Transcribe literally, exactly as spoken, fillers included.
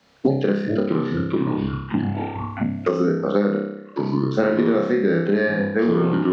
Un trescientos trescientos. Entonces, o sea, o sea, el litro de aceite de tres euros.